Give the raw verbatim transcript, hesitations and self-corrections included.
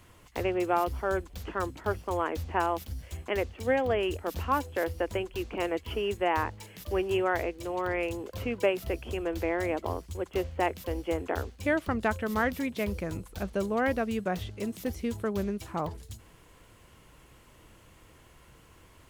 I think we've all heard the term personalized health, and it's really preposterous to think you can achieve that when you are ignoring two basic human variables, which is sex and gender. Hear from Doctor Marjorie Jenkins of the Laura W. Bush Institute for Women's Health.